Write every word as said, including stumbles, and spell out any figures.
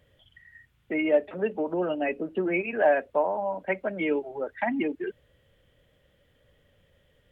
Thì uh, trong cái cuộc đua lần này tôi chú ý là có thấy có nhiều khá nhiều cái